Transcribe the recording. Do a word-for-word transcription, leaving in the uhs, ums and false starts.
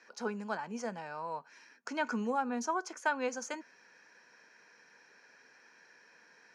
져 있는 건 아니잖아요. 그냥 근무하면서 책상 위에서 샌